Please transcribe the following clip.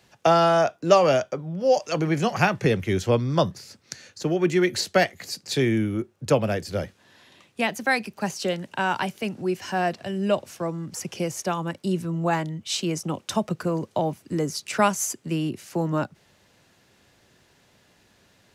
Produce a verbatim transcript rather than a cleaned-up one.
Uh, Laura, what? I mean, we've not had P M Qs for a month. So what would you expect to dominate today? Yeah, it's a very good question. Uh, I think we've heard a lot from Sir Keir Starmer, even when she is not topical, of Liz Truss, the former